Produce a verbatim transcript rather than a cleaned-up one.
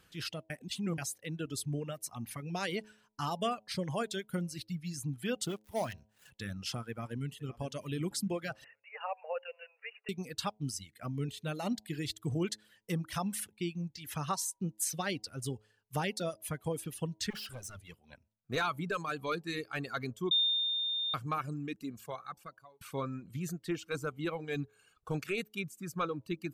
die Stadt nicht nur erst Ende des Monats, Anfang Mai, aber schon heute können sich die Wiesenwirte freuen. Denn Charivari München-Reporter Olli Luxemburger, die haben heute einen wichtigen Etappensieg am Münchner Landgericht geholt im Kampf gegen die verhassten Zweit-, also Weiterverkäufe von Tischreservierungen. Ja, wieder mal wollte eine Agentur machen mit dem Vorabverkauf von Wiesentischreservierungen. Konkret geht es diesmal um Tickets